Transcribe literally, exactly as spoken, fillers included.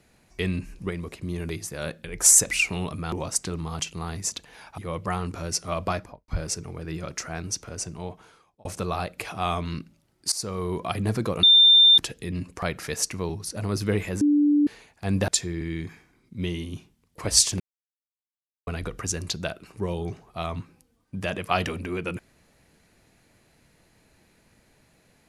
in rainbow communities, there are an exceptional amount who are still marginalized. You're a brown person or a B I P O C person, or whether you're a trans person or of the like. Um, so I never got in Pride festivals, and I was very hesitant, and that to me question when I got presented that role, um, that if I don't do it, then